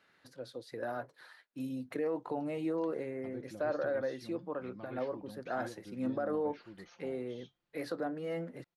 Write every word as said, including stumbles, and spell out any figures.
nuestra sociedad y creo con ello eh, Avec la estar agradecido restauration, por el- le la labor que maréchal usted d'Antoine hace. Sin devient embargo, maréchal de eh, France. eso también